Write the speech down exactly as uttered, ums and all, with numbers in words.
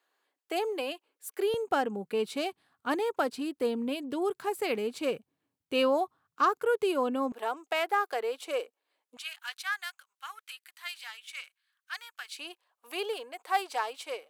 તેમને સ્ક્રીન પર મૂકે છે અને પછી તેમને દૂર ખસેડે છે, તેઓ આકૃતિઓનો ભ્રમ પેદા કરે છે જે અચાનક ભૌતિક થઈ જાય છે અને પછી વિલીન થઈ જાય છે.